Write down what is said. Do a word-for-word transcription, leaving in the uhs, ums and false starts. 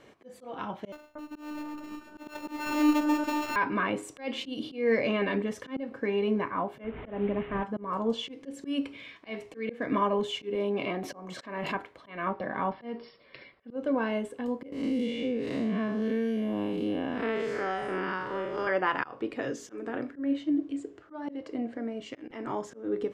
this little outfit. Got my spreadsheet here, and I'm just kind of creating the outfits that I'm going to have the models shoot this week. I have three different models shooting, and so I'm just kind of have to plan out their outfits, because otherwise I will get blur that out, because some of that information is private information, and also it would give